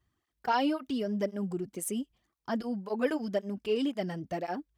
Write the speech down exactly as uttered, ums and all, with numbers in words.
ಕಾಯೋಟಿಯೊಂದನ್ನು ಗುರುತಿಸಿ, ಅದು ಬೊಗಳುವುದನ್ನು ಕೇಳಿದ ನಂತರ